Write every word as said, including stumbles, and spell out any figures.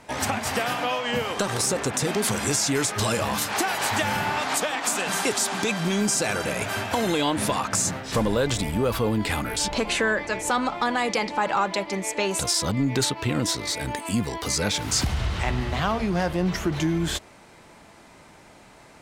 Touchdown O U. That'll set the table for this year's playoff. Touchdown Texas. It's Big Noon Saturday, only on Fox. From alleged U F O encounters. Picture of some unidentified object in space. To sudden disappearances and evil possessions. And now you have introduced